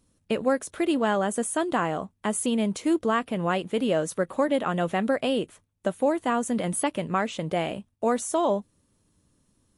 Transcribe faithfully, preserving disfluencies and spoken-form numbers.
It works pretty well as a sundial, as seen in two black and white videos recorded on November eighth, the four thousand second Martian day, or Sol.